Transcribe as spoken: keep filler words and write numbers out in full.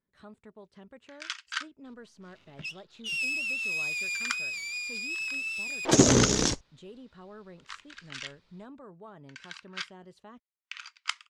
Comfortable temperature? Sleep Number smart beds let you individualize your comfort, so you sleep better tonight. J D Power ranked Sleep Number number one in customer satisfaction.